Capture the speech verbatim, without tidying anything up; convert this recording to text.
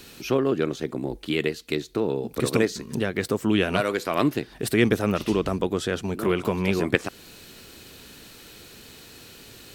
solo. Yo no sé cómo quieres que esto que progrese. Esto, ya, que esto fluya, ¿no? Claro, que esto avance. Estoy empezando, Arturo, tampoco seas muy cruel no, conmigo.